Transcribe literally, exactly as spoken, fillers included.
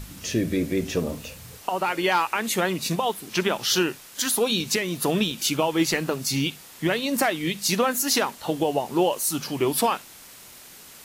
to be vigilant. 澳大利亚安全与情报组织表示，之所以建议总理提高危险等级，原因在于极端思想透过网络四处流窜。